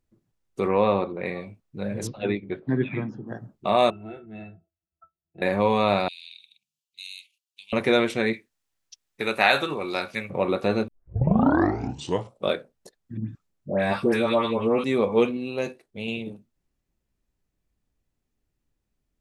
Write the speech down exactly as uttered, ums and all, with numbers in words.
تروا ولا ايه؟ ده اسم ايوه، غريب جدا. نادي فرنسا فعلا. اه المهم يعني، آه، هو انا كده مش ايه، كده تعادل ولا اتنين ولا تلاتة؟ صح. طيب، مم. آه، هحسب بقى المرة دي وأقول لك مين.